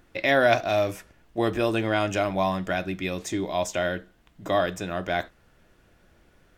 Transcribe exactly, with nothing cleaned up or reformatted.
era of we're building around John Wall and Bradley Beal, two all-star guards in our back.